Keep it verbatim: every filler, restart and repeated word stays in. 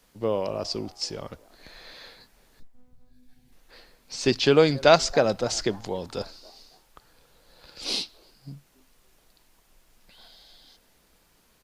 Boh, la soluzione. Se ce l'ho in tasca, la tasca è vuota.